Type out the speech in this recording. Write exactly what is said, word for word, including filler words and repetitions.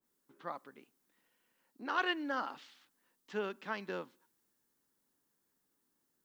property. Not enough to kind of